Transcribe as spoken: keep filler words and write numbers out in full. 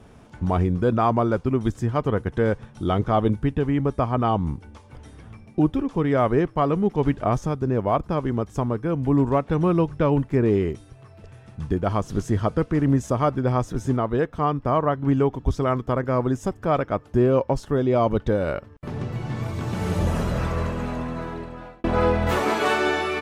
මහින්ද නාමල් ඇතුළු විසි හතරකට ලංකාවෙන් පිටවීම තහනම්. උතුරු කොරියාවේ පළමු කොවිඩ් ආසාධනය වාර්තාවීමත් සමඟ මුළු රටම ලොක්ඩවුන් කෙරේ. දෙදහස් විසි හත පිරිමි සහ දෙදහස් විසි නවය කාන්තා රග්වි ලෝක කුසලාන තරගාවලි සත්කාරකත්වය ඔස්ට්‍රේලියාවට.